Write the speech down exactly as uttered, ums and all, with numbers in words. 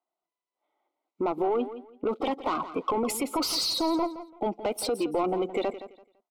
Ma voi lo trattate come se fosse solo un pezzo di buona letteratura.